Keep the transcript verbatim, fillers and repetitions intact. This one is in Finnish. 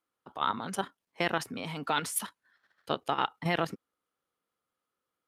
tapaamansa herrasmiehen kanssa. Tota, herrasmies